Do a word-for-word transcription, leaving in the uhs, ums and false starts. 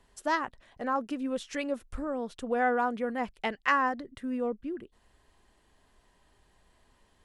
that, and I'll give you a string of pearls to wear around your neck and add to your beauty.